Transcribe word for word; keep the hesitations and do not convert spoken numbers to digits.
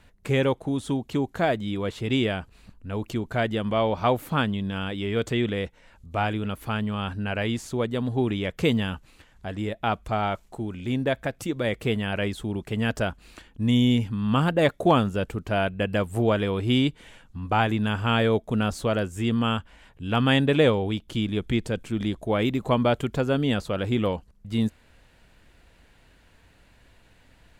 kero kuhusu ukiukaji wa sheria na ukiukaji ambao haufanywi na yeyote yule bali unafanywa na Rais wa Jamhuri ya Kenya aliyeapa kulinda katiba ya Kenya, Rais Uhuru Kenyatta. Ni mada ya kwanza tutadadavua leo hii. Mbali na hayo, kuna swala zima la maendeleo. Wiki iliyopita tulikuahidi kwamba tutazamia swala hilo, jinsi